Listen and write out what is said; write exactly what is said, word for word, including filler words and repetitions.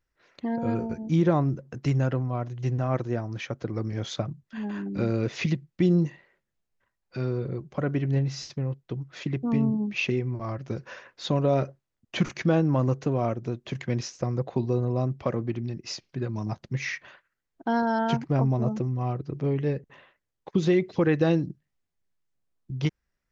Ee, Ha, İran dinarım vardı. Dinardı yanlış hatırlamıyorsam. hmm, Ee, Filipin e, para birimlerinin ismini unuttum. Filipin hmm, bir şeyim vardı. Sonra Türkmen manatı vardı. Türkmenistan'da kullanılan para birimlerinin ismi de manatmış. aa, Türkmen o da. manatım vardı. Böyle Kuzey Kore'den